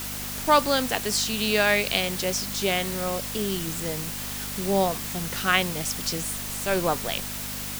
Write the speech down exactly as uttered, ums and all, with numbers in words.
problems at the studio and just general ease and warmth and kindness, which is so lovely.